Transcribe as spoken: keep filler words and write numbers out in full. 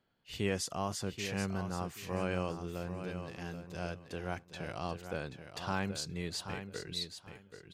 He is also he chairman is also of chairman Royal of London Royal and uh, director of the Times newspapers.